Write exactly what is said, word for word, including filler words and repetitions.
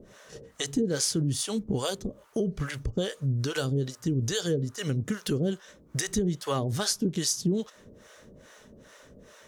était la solution pour être au plus près de la réalité ou des réalités même culturelles des territoires. Vaste question.